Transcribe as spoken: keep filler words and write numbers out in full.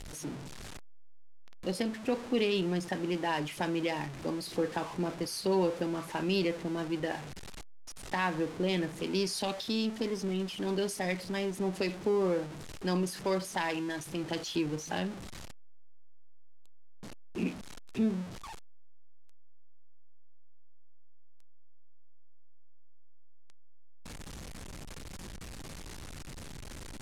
assim. Eu sempre procurei uma estabilidade familiar. Vamos suportar para uma pessoa, ter uma família, ter uma vida estável, plena, feliz. Só que, infelizmente, não deu certo, mas não foi por não me esforçar aí nas tentativas, sabe?